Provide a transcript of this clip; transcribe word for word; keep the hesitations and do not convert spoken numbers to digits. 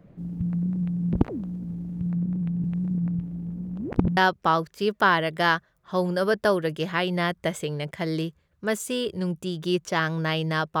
ꯄꯥꯎ-ꯆꯦ ꯄꯥꯔꯒ ꯍꯧꯅꯕ ꯇꯧꯔꯒꯦ ꯍꯥꯏꯅ ꯇꯁꯦꯡꯅ ꯈꯜꯂꯤ꯫ ꯃꯁꯤ ꯅꯨꯡꯇꯤꯒꯤ ꯆꯥꯡ ꯅꯥꯏꯅ